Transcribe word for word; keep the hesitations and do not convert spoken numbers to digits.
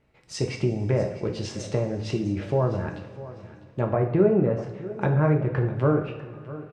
sixteen bit, which is the standard C D format. Now by doing this, I'm having to convert